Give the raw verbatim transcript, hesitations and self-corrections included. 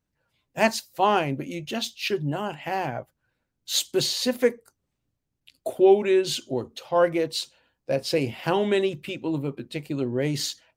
That's fine, but you just should not have specific quotas or targets that say how many people of a particular race